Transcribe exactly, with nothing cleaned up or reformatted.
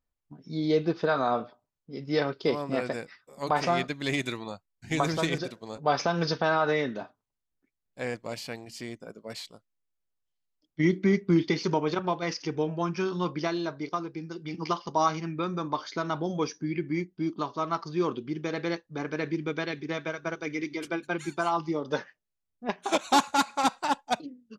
yedi falan abi. yediye okey. Tamamdır Yani fe- hadi. Okey başlan yedi bile iyidir buna. yedi bile başlangıcı iyidir buna. başlangıcı fena değildi. Evet, başlangıç iyiydi, hadi başla. Büyük büyük büyüteçli babacan baba eski bonboncunu Bilal'le Bigal'le bin- Bingıldaklı Bahi'nin bön bön bakışlarına bomboş büyülü büyük büyük laflarına kızıyordu. Bir berebere berbere bir bebere bire bere berebe geri gel berber biber al diyordu.